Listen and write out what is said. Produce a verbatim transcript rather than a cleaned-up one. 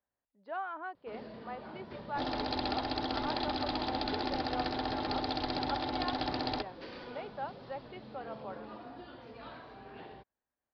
जँ अहाँके मैथिली सिखबाक अछि तऽ अहाँ सब कोनो बैकग्राउंड अपने आप सीख जायब, नहि तऽ प्रैक्टिस करऽ पड़त।